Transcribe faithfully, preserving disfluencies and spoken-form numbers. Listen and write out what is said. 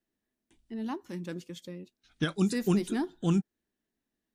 eine Lampe hinter mich gestellt. Ja, und, und, nicht, ne? und